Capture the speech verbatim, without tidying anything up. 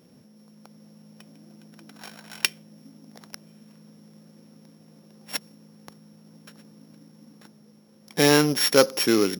And step two is